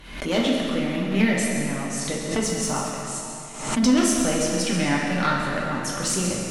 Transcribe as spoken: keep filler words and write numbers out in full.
The edge of the clearing nearest the mill stood the business office, and to this place Mister Merrick and Arthur at once proceeded.